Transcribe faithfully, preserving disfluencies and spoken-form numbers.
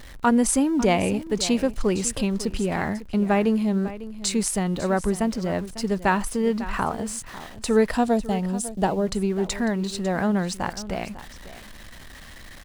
On the same day, the chief of police came to Pierre, inviting him to send a representative to the faceted palace to recover things that were to be returned to their owners that day.